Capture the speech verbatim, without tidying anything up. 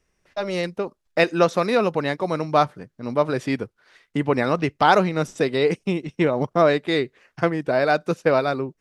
el- los sonidos los ponían como en un bafle, en un baflecito, y ponían los disparos y no sé qué, y, y vamos a ver que a mitad del acto se va la luz.